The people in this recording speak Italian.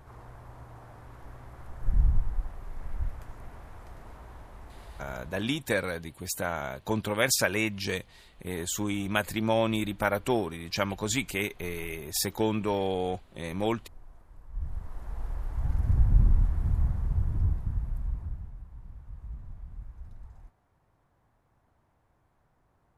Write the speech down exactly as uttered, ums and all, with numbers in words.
Dall'iter di questa controversa legge eh, sui matrimoni riparatori, diciamo così, che eh, secondo eh, molti